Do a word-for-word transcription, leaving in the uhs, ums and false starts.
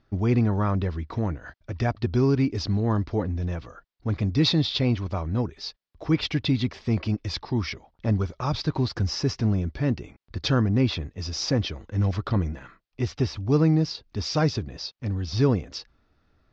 waiting around every corner, adaptability is more important than ever. When conditions change without notice, quick strategic thinking is crucial, and with obstacles consistently impending, determination is essential in overcoming them. It's this willingness, decisiveness, and resilience